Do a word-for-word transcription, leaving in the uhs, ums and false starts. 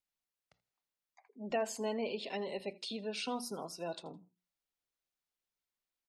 Das nenne ich eine effektive Chancenauswertung.